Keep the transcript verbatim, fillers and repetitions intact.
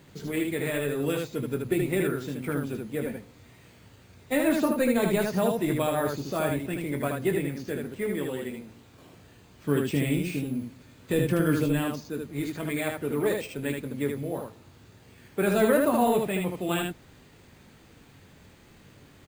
This week it had a list of the big hitters in terms of giving. And there's something, I guess, healthy about our society thinking about giving instead of accumulating for a change. And Ted Turner's announced that he's coming after the rich to make them give more. But as I read the Hall of Fame of Philanthropy,